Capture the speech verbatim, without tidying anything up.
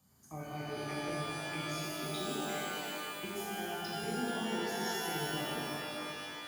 or by the F A C T, it's uh, Build on the Sustainability.